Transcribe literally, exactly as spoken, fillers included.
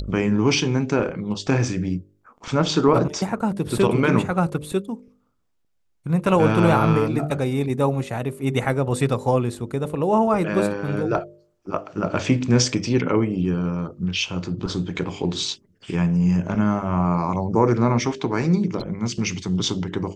تبينلهوش ان انت مستهزي بيه، وفي نفس طب دي الوقت حاجة هتبسطه، دي مش تطمنه. حاجة هتبسطه؟ ان انت لو قلت له يا عم ايه آه اللي انت لا. جاي لي ده ومش عارف ايه، دي حاجة بسيطة خالص وكده، فاللي هو هو هيتبسط من آه جوه. لا لا لا، فيك ناس كتير قوي آه مش هتتبسط بكده خالص. يعني انا على مدار اللي انا شفته بعيني، لا، الناس مش بتنبسط بكده